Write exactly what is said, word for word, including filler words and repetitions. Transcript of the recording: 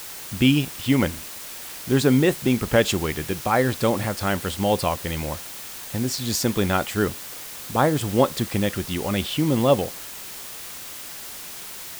Be human. There's a myth being perpetuated that buyers don't have time for small talk anymore, and this is just simply not true. Buyers want to connect with you on a human level.